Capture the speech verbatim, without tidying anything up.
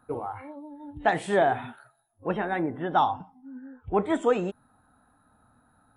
秀儿，但是我想让你知道，我之所以